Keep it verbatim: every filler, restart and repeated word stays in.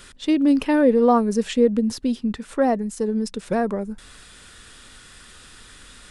She had been carried along as if she had been speaking to Fred instead of Mister Fairbrother.